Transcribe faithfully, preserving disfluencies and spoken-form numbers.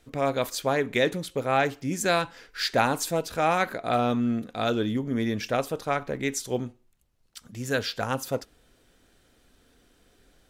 Paragraph zwei Geltungsbereich dieser Staatsvertrag, ähm, also der Jugendmedienstaatsvertrag, da geht es darum, dieser Staatsvertrag